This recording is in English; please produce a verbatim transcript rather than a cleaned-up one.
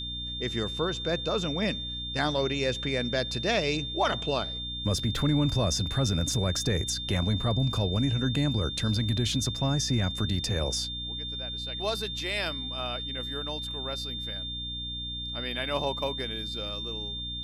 If your first bet doesn't win, download E S P N Bet today. What a play. Must be twenty-one plus and present in select states. Gambling problem? Call one eight hundred gambler. Terms and conditions apply. See app for details. We'll get to that in a second. It was a jam, uh, you know, if you're an old school wrestling fan. I mean, I know Hulk Hogan is a little